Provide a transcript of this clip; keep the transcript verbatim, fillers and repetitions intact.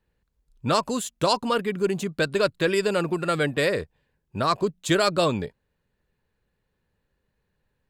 నాకు stock market గురించి పెద్దగా తెలీదని అనుకుంటున్నావేంటే? నాకు చిరాగ్గా ఉంది.